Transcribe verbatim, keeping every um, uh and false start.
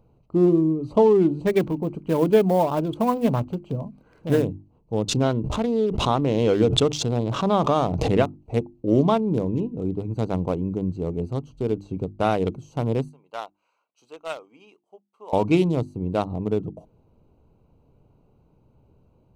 그 서울 세계 불꽃축제 어제 뭐 아주 성황리에 마쳤죠. 네. 네. 어, 지난 팔 일 밤에 열렸죠. 주차장의 한화가 대략 백오만 명이 여의도 행사장과 인근 지역에서 축제를 즐겼다 이렇게 추산을 했습니다. 주제가 We Hope Again이었습니다. 아무래도